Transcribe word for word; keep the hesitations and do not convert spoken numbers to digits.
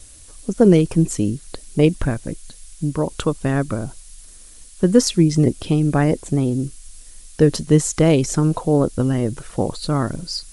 was the lay conceived, made perfect, and brought to a fair birth. For this reason it came by its name, though to this day some call it the Lay of the Four Sorrows.